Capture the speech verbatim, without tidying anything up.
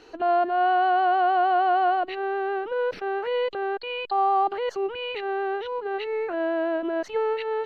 バナルムスウェットティーターレスミユーナユーナシュー